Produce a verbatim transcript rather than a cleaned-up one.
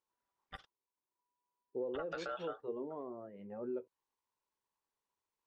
والله بص، هو طالما يعني اقول لك